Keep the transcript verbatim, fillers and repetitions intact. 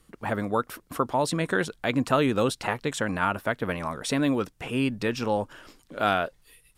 having worked for policymakers, I can tell you those tactics are not effective any longer. Same thing with paid digital uh,